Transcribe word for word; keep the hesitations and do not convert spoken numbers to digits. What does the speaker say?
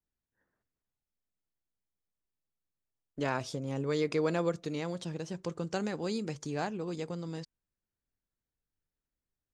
Ya, genial. Oye, qué buena oportunidad. Muchas gracias por contarme. Voy a investigar luego ya cuando me